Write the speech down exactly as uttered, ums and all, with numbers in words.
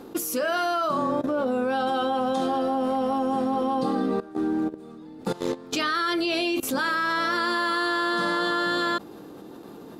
sober. John Yates live.